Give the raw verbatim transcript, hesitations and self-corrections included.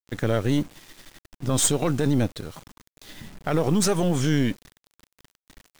Kalari dans ce rôle d'animateur. Alors nous avons vu